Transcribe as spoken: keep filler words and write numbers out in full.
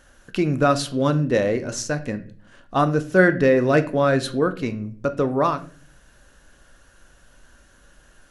working thus one day a second, on the third day likewise working, but the rock